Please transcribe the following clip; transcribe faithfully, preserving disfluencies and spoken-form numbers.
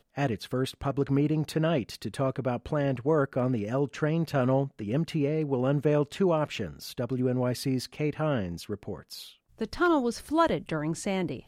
At its first public meeting tonight to talk about planned work on the L train tunnel, the M T A will unveil two options. W N Y C's Kate Hines reports. The tunnel was flooded during Sandy.